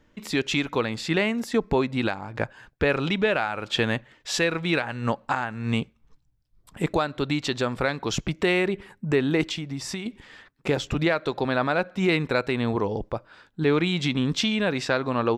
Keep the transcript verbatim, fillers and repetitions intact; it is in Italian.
L'inizio circola in silenzio, poi dilaga. Per liberarcene serviranno anni. È quanto dice Gianfranco Spiteri dell'E C D C, che ha studiato come la malattia è entrata in Europa. Le origini in Cina risalgono all'autunno